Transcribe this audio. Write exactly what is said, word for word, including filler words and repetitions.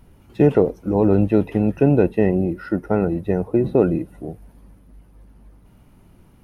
接着罗伦就听珍的建议试穿了一件黑色礼服。